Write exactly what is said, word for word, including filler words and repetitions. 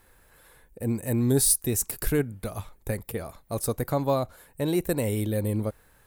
en, en mystisk krydda, tänker jag. Alltså att det kan vara en liten alien invasion.